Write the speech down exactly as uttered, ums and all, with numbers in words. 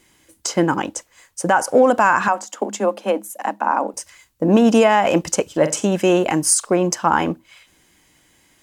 tonight. So that's all about how to talk to your kids about the media, in particular T V and screen time.